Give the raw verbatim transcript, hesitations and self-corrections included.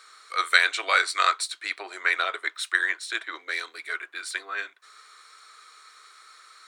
evangelize Knott's to people who may not have experienced it, who may only go to Disneyland?